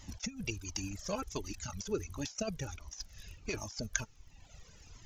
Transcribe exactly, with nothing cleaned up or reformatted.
two D V D thoughtfully comes with English subtitles. It also comes